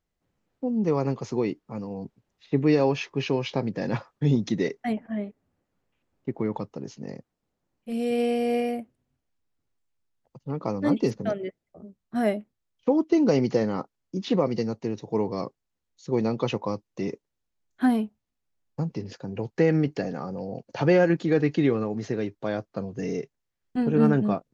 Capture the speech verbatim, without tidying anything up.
本ではなんかすごい、あの、渋谷を縮小したみたいな雰囲気で、はいはい。結構良かったですね。えー、あとなんかあの、なん何ていうんですかね、したんですか？はい。商店街みたいな、市場みたいになってるところが、すごい何箇所かあって、はい。なんていうんですかね、露店みたいな、あの、食べ歩きができるようなお店がいっぱいあったので、そうんうんうん。れがなんか、